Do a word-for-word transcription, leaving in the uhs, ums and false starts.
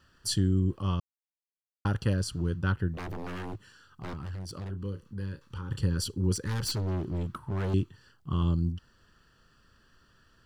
to uh, podcast with Doctor David Larry. Uh, his other book, that podcast was absolutely great. Um,